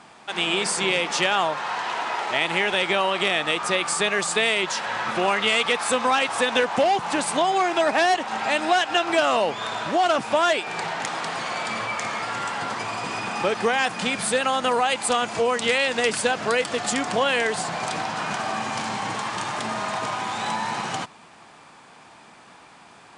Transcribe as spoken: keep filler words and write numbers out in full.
The E C H L, and here they go again. They take center stage. Fournier gets some rights, and they're both just lowering their head and letting them go. What a fight. McGrath keeps in on the rights on Fournier, and they separate the two players.